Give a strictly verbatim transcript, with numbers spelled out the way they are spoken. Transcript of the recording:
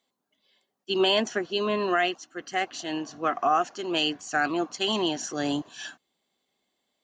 Demands for human rights protections were often made simultaneously